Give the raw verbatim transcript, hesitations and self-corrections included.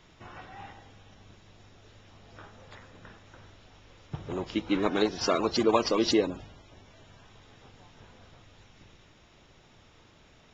ลองคลิกอินครับหมายเลขสิบสามวชิรวัฒน์ สวิเชียร